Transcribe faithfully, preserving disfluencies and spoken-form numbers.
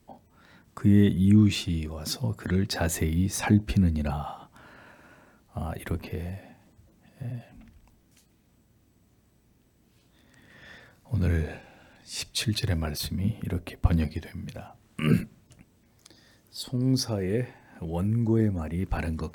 그의 이웃이 와서 그를 자세히 살피느니라. 아, 이렇게 오늘 십칠 절의 말씀이 이렇게 번역이 됩니다. 송사의 원고의 말이 바른 것